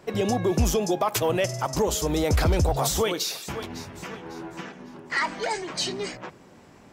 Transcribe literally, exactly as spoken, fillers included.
The move who zongo battle ne a bros for me and coming cock switch. I hear me chini.